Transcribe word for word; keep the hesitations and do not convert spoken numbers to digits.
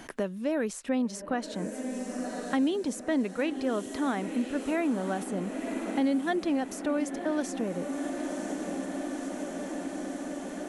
The very strangest questions. I mean to spend a great deal of time in preparing the lesson and in hunting up stories to illustrate it.